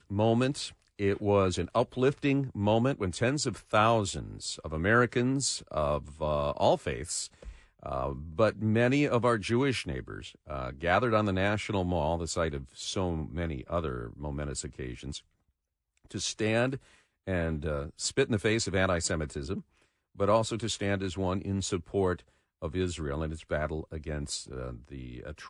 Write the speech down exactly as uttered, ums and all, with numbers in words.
moment. It was an uplifting moment when tens of thousands of Americans of uh, all faiths, uh, but many of our Jewish neighbors, uh, gathered on the National Mall, the site of so many other momentous occasions, to stand and uh, spit in the face of anti-Semitism, but also to stand as one in support of Israel in its battle against uh, the atrocities